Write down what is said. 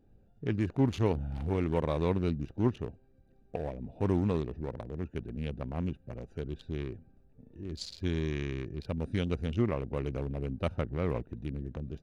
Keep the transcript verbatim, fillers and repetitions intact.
el discurso o el borrador del discurso, o a lo mejor uno de los borradores que tenía Tamames para hacer ese, ese esa moción de censura, a la cual le da una ventaja, claro, al que tiene que contestar